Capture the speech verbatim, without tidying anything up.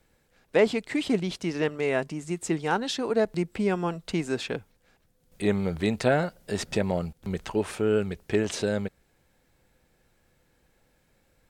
Welche Küche liegt dir denn mehr, die sizilianische oder die piemontesische? Im Winter ist Piemont mit Trüffel, mit Pilze. Mit